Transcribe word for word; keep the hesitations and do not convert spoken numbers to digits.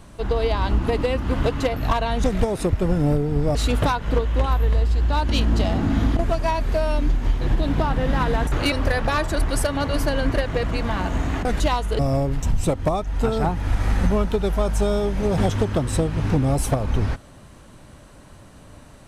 Doi ani, vedeți după ce aranjează două săptămâni și fac trotuarele și toate ce. Au băgat puntoarele alea. Îi întreba și au spus să mă duc să-l întreb pe primar. Ce asta? A săpat. Așa? În momentul de față așteptăm să pună asfaltul.